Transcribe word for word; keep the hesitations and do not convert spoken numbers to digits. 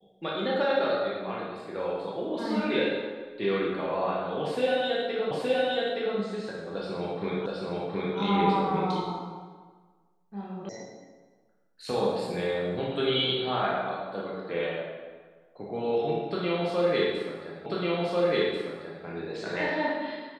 ま、田舎だからっていうのもあるんですけど、そのオースはい。トラリアってよりかは、あの、オセアニアってかオセアニアって感じでしたね、私のふん私のふんイメージの雰囲気。ああ、なるほど。そうですね、もうほんとに、はい、あったかくて、ここほんとにオーストラリアですかみたいなほんとにオーストラリアですかみたいな感じでしたね。